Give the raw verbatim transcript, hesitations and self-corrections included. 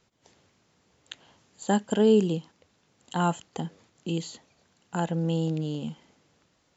закрыли авто из армении